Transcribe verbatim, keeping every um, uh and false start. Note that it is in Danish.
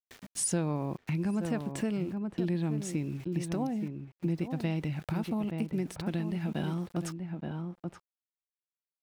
Så han kommer så til at fortælle til at lidt om sin lidt historie om sin med det at være i det her parforhold, ikke mindst hvordan det har været, og hvordan det har været.